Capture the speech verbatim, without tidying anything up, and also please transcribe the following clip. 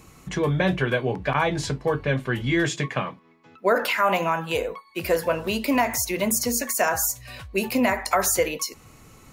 to a mentor that will guide and support them for years to come. We're counting on you, because when we connect students to success, we connect our city to